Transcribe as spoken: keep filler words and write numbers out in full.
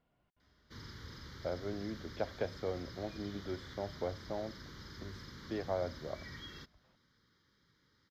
Avenue de Carcassonne, onze mille deux cent soixante Esperanza